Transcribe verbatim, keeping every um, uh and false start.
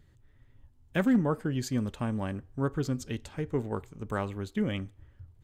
Every marker you see on the timeline represents a type of work that the browser is doing,